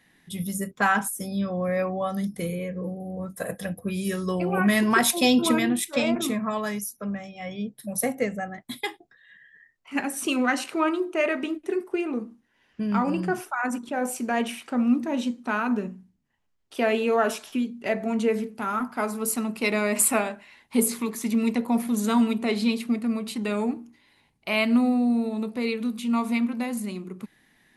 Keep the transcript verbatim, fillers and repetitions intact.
de visitar assim o, é o ano inteiro, tá- é Eu tranquilo, acho menos, que mais fosse o quente, ano menos quente, inteiro. rola isso também aí, com certeza, né? Assim, eu acho que o ano inteiro é bem tranquilo. A única Uhum, fase que a cidade fica muito agitada, que aí eu acho que é bom de evitar, caso você não queira essa, esse fluxo de muita confusão, muita gente, muita multidão, é no, no período de novembro, dezembro.